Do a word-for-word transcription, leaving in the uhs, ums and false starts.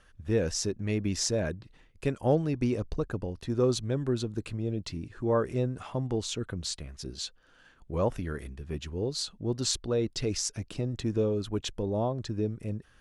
This, it may be said, can only be applicable to those members of the community who are in humble circumstances. Wealthier individuals will display tastes akin to those which belong to them in